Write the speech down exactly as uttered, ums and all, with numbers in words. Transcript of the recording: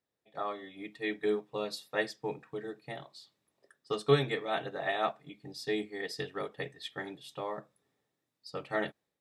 all your YouTube, Google Plus, Facebook, and Twitter accounts. So let's go ahead and get right into the app. You can see here it says rotate the screen to start. So turn it